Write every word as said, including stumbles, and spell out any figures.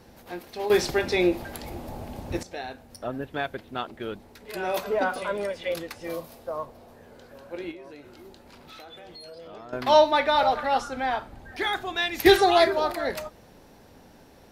I'm totally sprinting. It's bad. On this map, it's not good. Yeah, no. yeah I'm gonna change it too. So. What are you using? Shotgun? Um, oh my God! I'll cross the map. Careful, man! He's, he's a White Walker.